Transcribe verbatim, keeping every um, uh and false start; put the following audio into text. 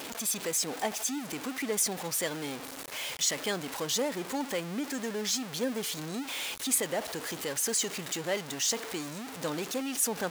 participation active des populations concernées. Chacun des projets répond à une méthodologie bien définie qui s'adapte aux critères socioculturels de chaque pays dans lesquels ils sont implantés.